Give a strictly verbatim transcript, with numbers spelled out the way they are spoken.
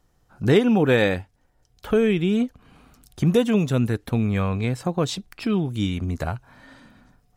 내일 모레 토요일이 김대중 전 대통령의 서거 십 주기입니다.